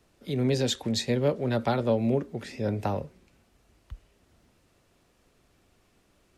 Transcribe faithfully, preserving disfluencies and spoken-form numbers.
I només es conserva una part del mur occidental.